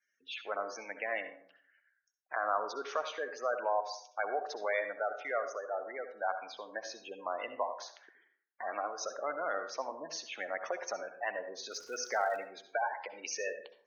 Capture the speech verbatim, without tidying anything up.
when I was in the game. And I was a bit frustrated because I'd lost. I walked away, and about a few hours later, I reopened the app and saw a message in my inbox. And I was like, oh no, someone messaged me. And I clicked on it, and it was just this guy, and he was back, and he said,